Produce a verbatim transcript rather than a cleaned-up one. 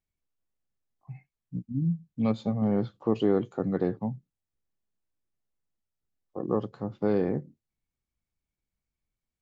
Mm, No se me había ocurrido el cangrejo. Color café.